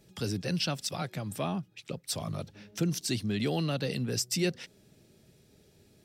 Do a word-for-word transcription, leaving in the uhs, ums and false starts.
Präsidentschaftswahlkampf war. Ich glaube, zweihundertfünfzig Millionen hat er investiert.